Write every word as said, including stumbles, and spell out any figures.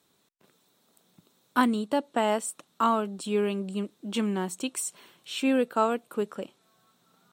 Anita passed out during gymnastics; she recovered quickly.